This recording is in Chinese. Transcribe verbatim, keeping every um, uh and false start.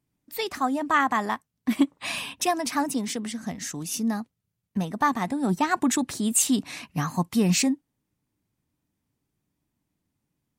最讨厌爸爸了。这样的场景是不是很熟悉呢？每个爸爸都有压不住脾气，然后变身。